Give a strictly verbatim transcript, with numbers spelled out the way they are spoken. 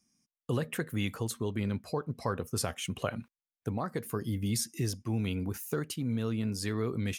Electric vehicles will be an important part of this action plan. The market for E Vs is booming with thirty million zero-emission